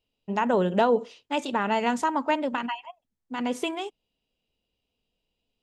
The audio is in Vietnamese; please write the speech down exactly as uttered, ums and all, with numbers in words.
đã đổi được đâu. Này chị bảo này làm sao mà quen được bạn này đấy? Bạn này xinh đấy.